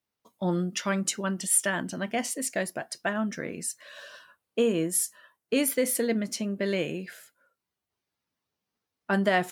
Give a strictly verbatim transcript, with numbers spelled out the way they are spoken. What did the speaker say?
on trying to understand, and I guess this goes back to boundaries, is, is this a limiting belief? And therefore